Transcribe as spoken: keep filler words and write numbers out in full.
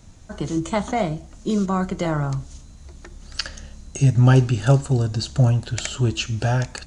Market and Cafe, Embarcadero. It might be helpful at this point to switch back